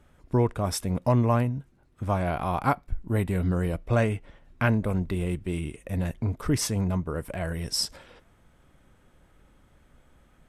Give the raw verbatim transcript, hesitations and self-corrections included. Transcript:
broadcasting online via our app, Radio Maria Play, and on D A B in an increasing number of areas.